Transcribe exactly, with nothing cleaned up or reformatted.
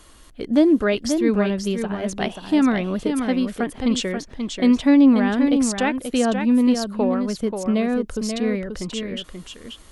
It then breaks then through breaks one of these eyes by hammering by with its heavy with front its pinchers, pinchers, and turning and round, turning extracts round, the albuminous core with its narrow posterior pinchers. pinchers.